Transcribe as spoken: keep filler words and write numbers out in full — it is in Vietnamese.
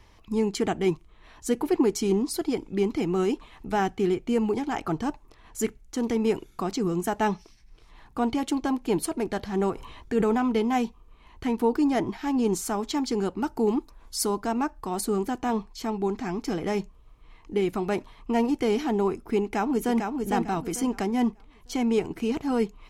nhưng chưa đạt đỉnh. Dịch covid mười chín xuất hiện biến thể mới và tỷ lệ tiêm mũi nhắc lại còn thấp. Dịch chân tay miệng có chiều hướng gia tăng. Còn theo Trung tâm Kiểm soát Bệnh tật Hà Nội, từ đầu năm đến nay, thành phố ghi nhận hai nghìn sáu trăm trường hợp mắc cúm, số ca mắc có xu hướng gia tăng trong bốn tháng trở lại đây. Để phòng bệnh, ngành y tế Hà Nội khuyến cáo người dân đảm bảo vệ sinh cá nhân, che miệng khi hắt hơi,